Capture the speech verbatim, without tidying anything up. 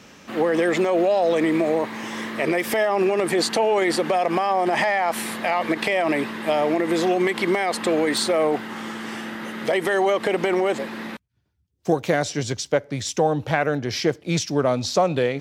where there's no wall anymore. And they found one of his toys about a mile and a half out in the county, uh, one of his little Mickey Mouse toys. So they very well could have been with it. Forecasters expect the storm pattern to shift eastward on Sunday.